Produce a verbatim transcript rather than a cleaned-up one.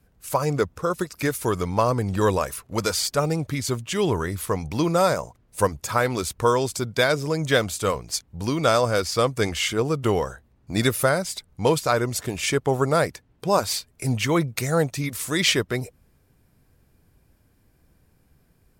Find the perfect gift for the mom in your life with a stunning piece of jewelry from Blue Nile. From timeless pearls to dazzling gemstones, Blue Nile has something she'll adore. Need it fast? Most items can ship overnight. Plus, enjoy guaranteed free shipping